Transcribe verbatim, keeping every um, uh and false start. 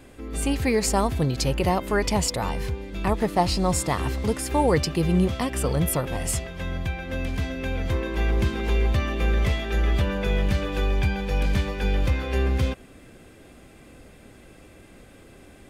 See for yourself when you take it out for a test drive. Our professional staff looks forward to giving you excellent service.